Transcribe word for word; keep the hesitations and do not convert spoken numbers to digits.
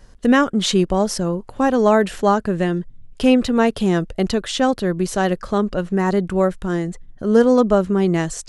The mountain sheep also, quite a large flock of them, came to my camp and took shelter beside a clump of matted dwarf pines a little above my nest.